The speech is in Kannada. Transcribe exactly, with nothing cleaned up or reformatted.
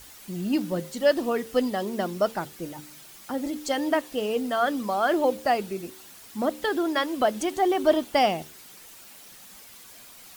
ಈ ವಜ್ರದ ಹೊಳಪನ್ ನಂಗೆ ನಂಬಕ್ಕಾಗ್ತಿಲ್ಲ. ಅದ್ರ ಚಂದಕ್ಕೆ ನಾನ್ ಮಾರ್ ಹೋಗ್ತಾ ಇದ್ದೀನಿ, ಮತ್ತದು ನನ್ನ ಬಜೆಟಲ್ಲೇ ಬರುತ್ತೆ.